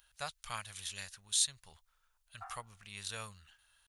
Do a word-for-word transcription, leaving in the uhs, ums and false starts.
That part of his letter was simple, and probably his own.